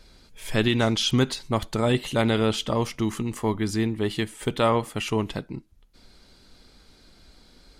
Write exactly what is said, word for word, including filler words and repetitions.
Ferdinand Schmidt noch drei kleinere Staustufen vorgesehen, welche Füttau verschont hätten.